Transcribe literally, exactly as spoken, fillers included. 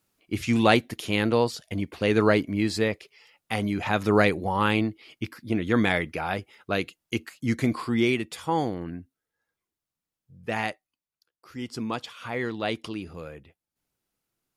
if you light the candles and you play the right music and you have the right wine, it, you know, you're a married guy, like it, you can create a tone that creates a much higher likelihood